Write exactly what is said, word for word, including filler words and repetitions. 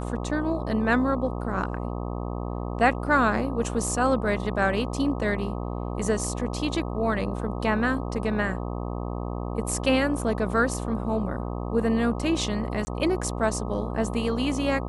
fraternal and memorable cry. That cry, which was celebrated about eighteen thirty, is a strategic warning from gamin to gamin. It scans like a verse from Homer, with a notation as inexpressible as the Elysiac